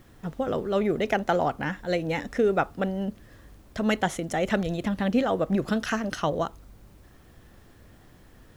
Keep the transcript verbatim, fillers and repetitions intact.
เพราะเราเราอยู่ด้วยกันตลอดนะอะไรเงี้ยคือแบบมันทำไมตัดสินใจทำอย่างนี้ทั้งๆที่เราแบบอยู่ข้างๆเขาอะ